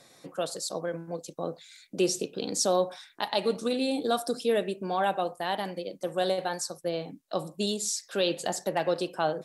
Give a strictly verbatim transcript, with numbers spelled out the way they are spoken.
crosses over multiple disciplines. So I, I would really love to hear a bit more about that and the, the relevance of the of these creates as pedagogical